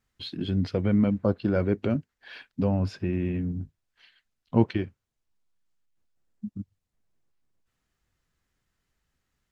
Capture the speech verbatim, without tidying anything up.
Je je ne savais même pas qu'il avait peint. Donc, c'est... OK.